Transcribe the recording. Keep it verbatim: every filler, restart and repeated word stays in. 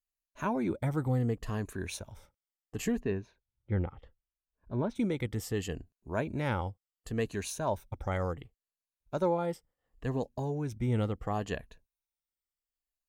how are you ever going to make time for yourself? The truth is, you're not. Unless you make a decision right now to make yourself a priority. Otherwise, there will always be another project.